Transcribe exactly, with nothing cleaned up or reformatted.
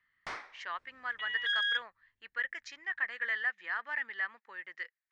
Shopping mall வந்ததுக்கு அப்புறம் இப்ப இருக்க சின்ன கடைகள் எல்லாம் வியாபாரம் இல்லாம போயிடுது.